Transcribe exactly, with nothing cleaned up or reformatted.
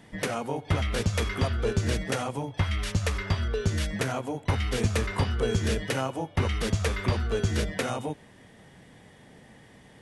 Bravo, klapete, klapete, bravo. Bravo, klopete, klopete, bravo, klopete, klopete, bravo.